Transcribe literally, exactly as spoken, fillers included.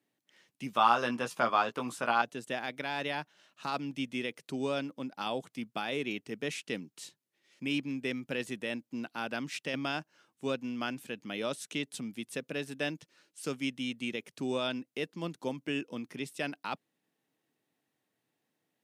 Die Wahlen des Verwaltungsrates der Agraria haben die Direktoren und auch die Beiräte bestimmt. Neben dem Präsidenten Adam Stemmer wurden Manfred Majewski zum Vizepräsident sowie die Direktoren Edmund Gompel und Christian App